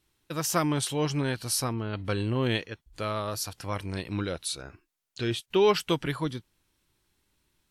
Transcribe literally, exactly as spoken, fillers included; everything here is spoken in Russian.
Это самое сложное, это самое больное, это софтварная эмуляция. То есть то, что приходит